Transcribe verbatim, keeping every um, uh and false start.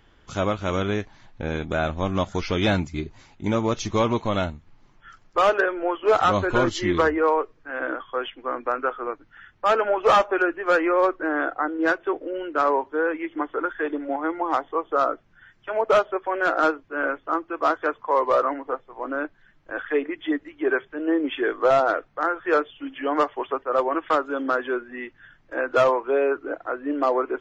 خبر خبر به هر حال ناخوشایندیه. اینا باید چیکار بکنن؟ بله موضوع اپلودی و یا خواهش میکنم بنده خدمت. بله موضوع اپلودی و یا امنیت اون در واقع یک مسئله خیلی مهم و حساس است که متاسفانه از سمت برخی از کاربران متاسفانه خیلی جدی گرفته نمیشه و برخی از سودجویان و فرصت طلبان فضای مجازی در واقع از این موارد